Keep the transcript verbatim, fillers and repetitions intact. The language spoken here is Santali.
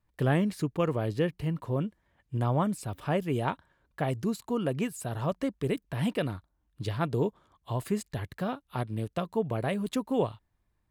ᱠᱞᱟᱭᱮᱱᱴ ᱥᱩᱯᱟᱨᱵᱷᱟᱭᱡᱟᱨ ᱴᱷᱮᱱ ᱠᱷᱚᱱ ᱱᱟᱣᱟᱱ ᱥᱟᱯᱷᱟᱭ ᱨᱮᱭᱟᱜ ᱠᱟᱹᱭᱫᱩᱥ ᱠᱚ ᱞᱟᱹᱜᱤᱫ ᱥᱟᱨᱦᱟᱣ ᱛᱮ ᱯᱮᱨᱮᱡ ᱛᱟᱦᱮᱸ ᱠᱟᱱᱟ ᱡᱟᱦᱟᱸ ᱫᱚ ᱚᱯᱷᱤᱥ ᱴᱟᱴᱠᱟ ᱟᱨ ᱱᱮᱣᱛᱟ ᱠᱚ ᱵᱟᱰᱟᱭ ᱦᱚᱪᱚ ᱠᱚᱣᱟ ᱾